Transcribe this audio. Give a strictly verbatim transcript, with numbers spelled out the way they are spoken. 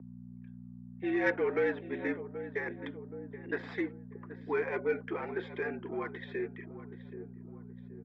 He had always believed that the sick were able to understand what he said.